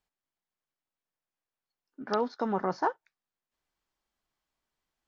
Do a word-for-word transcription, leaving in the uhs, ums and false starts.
Rose como Rosa.